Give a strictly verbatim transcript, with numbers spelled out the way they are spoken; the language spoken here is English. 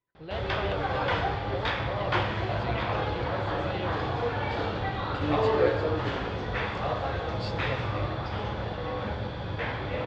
Led by a